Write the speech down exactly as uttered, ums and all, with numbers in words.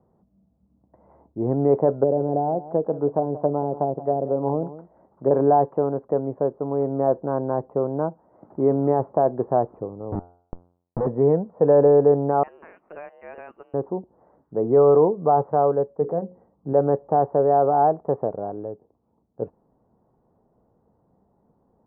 ይህም የከበረ መልአክ ከቅዱሳን ሰማዕታት ጋር በመሆን ገድላቸውን እስከሚፈጽሙ የሚያጽናናቸውና የሚያስታግሳቸው ነው። በዚህም ስለ ልዕልናው በየወሩ በአስራ ሁለት ቀን ለመታሰቢያ በዓል ተሰራለት።